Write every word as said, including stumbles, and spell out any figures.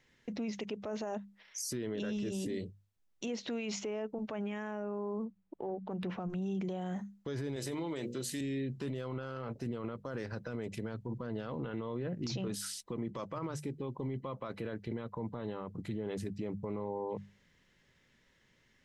que tuviste que pasar Sí, mira que y, sí. y estuviste acompañado o con tu familia. Pues en ese momento sí tenía una, tenía una pareja también que me acompañaba, una novia, y Sí, pues con mi papá, más que todo con mi papá, que era el que me acompañaba, porque yo en ese tiempo no,